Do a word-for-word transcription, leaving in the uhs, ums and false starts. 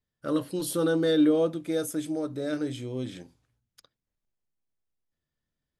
Ela funciona melhor do que essas modernas de hoje.